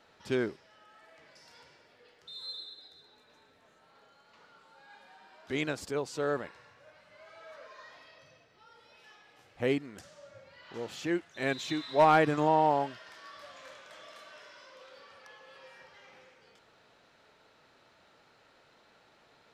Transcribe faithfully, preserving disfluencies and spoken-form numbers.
two. Bina still serving. Hayden will shoot and shoot wide and long.